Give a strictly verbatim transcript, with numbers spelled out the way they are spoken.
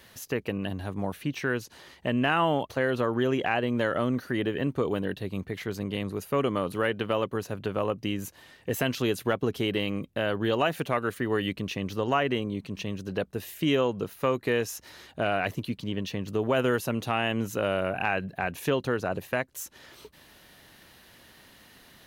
stick and, and have more features. And now players are really adding their own creative input when they're taking pictures in games with photo modes, right? Developers have developed these, essentially it's replicating uh, real-life photography where you can change the lighting, you can change the depth of field, the focus. Uh, I think you can even change the weather sometimes, uh, add add filters, add effects.